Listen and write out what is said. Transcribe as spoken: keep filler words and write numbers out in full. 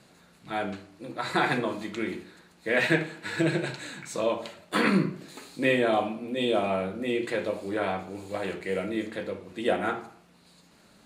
I'm I no degree. Okay. So 你啊你啊你开到古呀古古还有给了你开到古地呀呢？